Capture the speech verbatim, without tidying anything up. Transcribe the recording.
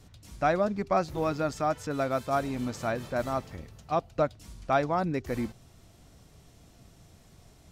Taiwan के पास दो हज़ार सात से लगातार ये मिसाइल तैनात हैं। अब तक ताइवान ने करीब